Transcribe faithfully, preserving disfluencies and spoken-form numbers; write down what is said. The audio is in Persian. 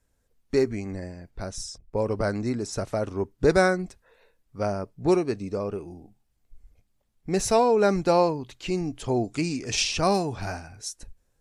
ببینه. پس بار و بندیل سفر رو ببند و برو به دیدار او. مثالم داد کین توقیع شاه است،